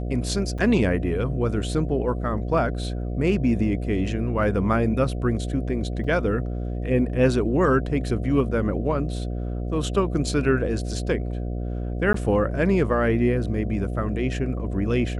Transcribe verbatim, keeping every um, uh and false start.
And since any idea, whether simple or complex, may be the occasion why the mind thus brings two things together, and as it were takes a view of them at once, though still considered as distinct. Therefore, any of our ideas may be the foundation of relation.